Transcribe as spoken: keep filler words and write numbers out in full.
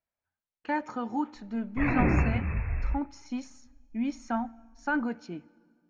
quatre route de Buzançais, trente-six, huit cents, Saint-Gaultier